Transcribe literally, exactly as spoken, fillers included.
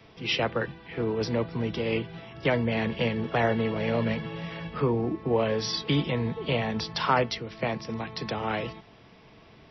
Shepard, who was an openly gay young man in Laramie, Wyoming, who was beaten and tied to a fence and left to die.